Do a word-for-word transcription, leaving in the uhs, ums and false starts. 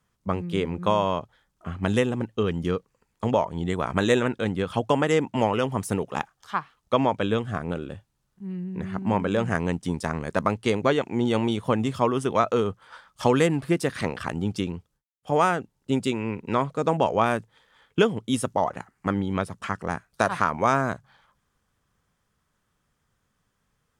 บางเกมก็อ่ะมันเล่นแล้วมันเอิร์นเยอะต้องบอกอย่างนี้ดีกว่ามันเล่นแล้วมันเอิร์นเยอะเขาก็ไม่ได้มองเรื่องความสนุกแหละก็มองเป็นเรื่องหาเงินเลยนะครับมองเป็นเรื่องหาเงินจริงจังเลยแต่บางเกมก็ยังมียังมีคนที่เขารู้สึกว่าเออเขาเล่นเพื่อจะแข่งขันจริงๆเพราะว่าจริงๆเนาะก็ต้องบอกว่าเรื่องของ e-sport อ่ะมันมีมาสักพักแล้วแต่ถามว่า